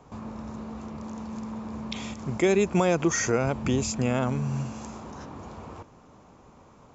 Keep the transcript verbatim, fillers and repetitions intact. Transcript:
горит моя душа песня